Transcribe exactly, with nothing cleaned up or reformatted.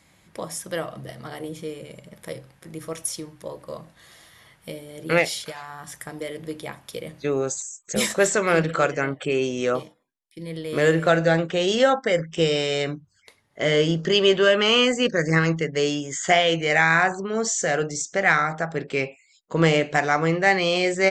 Posso, però vabbè, magari se fai, li forzi un poco, eh, Eh, riesci a scambiare due chiacchiere. giusto, questo me lo Più ricordo nelle, anche io. sì, più Me lo nelle... ricordo anche io perché eh, i primi due mesi, praticamente dei sei di Erasmus, ero disperata perché, come parlavo in danese,